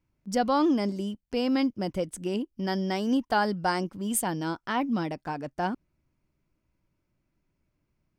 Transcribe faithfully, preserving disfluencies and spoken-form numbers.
ಜಬೊಂಗ್ ನಲ್ಲಿ ಪೇಮೆಂಟ್ ಮೆಥಡ್ಸ್‌ಗೆ ನನ್ Nainital bank visa ನ ಆಡ್ ಮಾಡಕ್ಕಾಗತ್ತಾ?